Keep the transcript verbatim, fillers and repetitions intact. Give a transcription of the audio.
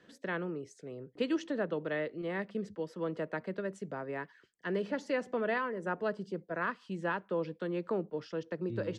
stranu myslím, keď už teda dobre nejakým spôsobom ťa takéto veci bavia a necháš si aspoň reálne zaplatiť tie prachy za to, že to niekomu pošleš, tak mi to mm. ešte